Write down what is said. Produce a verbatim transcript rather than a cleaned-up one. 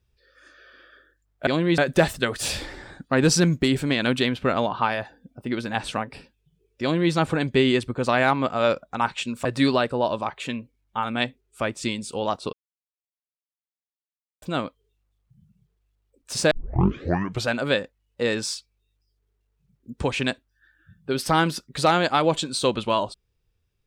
Uh, the only reason... Uh, Death Note. Right, this is in B for me. I know James put it a lot higher. I think it was in S rank. The only reason I put it in B is because I am a, an action... I do like a lot of action anime, fight scenes, all that sort of... No. To say one hundred percent of it is pushing it. There was times... Because I, I watch it in sub as well.